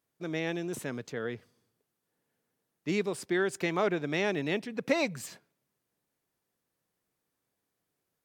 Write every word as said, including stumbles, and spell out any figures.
the man in the cemetery. The evil spirits came out of the man and entered the pigs.